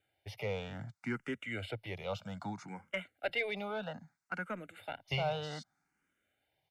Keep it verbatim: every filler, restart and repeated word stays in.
skal dyrke det dyr, så bliver det også med en god tur. Ja, og det er jo i Nordjylland, og der kommer du fra. Det... Så, øh,